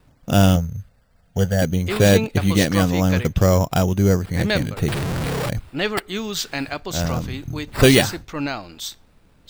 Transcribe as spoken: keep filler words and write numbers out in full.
Um, with that being said, if you get me on the line with a pro, I will do everything Remember, I can to take it away. Never use an apostrophe um, with possessive so yeah. pronouns.